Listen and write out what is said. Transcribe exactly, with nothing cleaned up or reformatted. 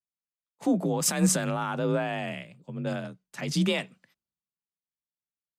护国三神啦，对不对？我们的台积电，